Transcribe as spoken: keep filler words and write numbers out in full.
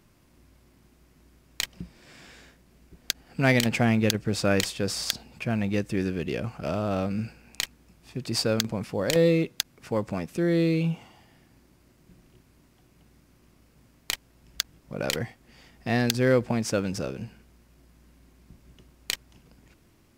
I'm not going to try and get it precise, just trying to get through the video. Um, fifty-seven point four eight, four point three, whatever, and zero point seven seven.